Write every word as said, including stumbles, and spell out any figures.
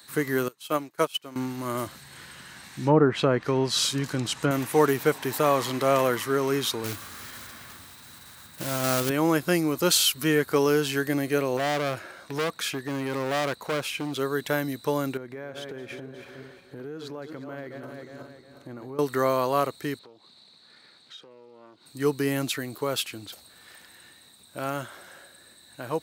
Figure that some custom uh, motorcycles you can spend forty, fifty thousand dollars real easily. Uh, the only thing with this vehicle is you're going to get a lot of looks, you're going to get a lot of questions every time you pull into a gas station. It is like a magnet, and it will draw a lot of people. So uh, you'll be answering questions. Uh, I hope